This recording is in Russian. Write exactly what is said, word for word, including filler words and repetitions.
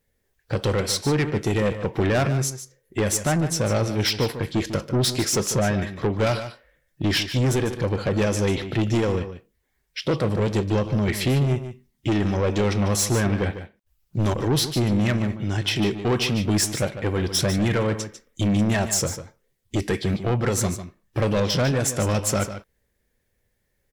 которая вскоре потеряет популярность и останется разве что в каких-то узких социальных кругах, лишь изредка выходя за их пределы, что-то вроде блатной фени или молодежного сленга. Но русские мемы начали очень быстро эволюционировать и меняться, и таким образом продолжали оставаться